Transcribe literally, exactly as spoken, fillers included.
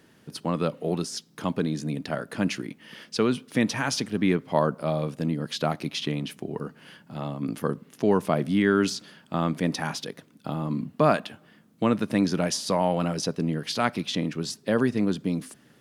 It's one of the oldest companies in the entire country. So it was fantastic to be a part of the New York Stock Exchange for um, for four or five years. Um, fantastic. Um, but one of the things that I saw when I was at the New York Stock Exchange was everything was being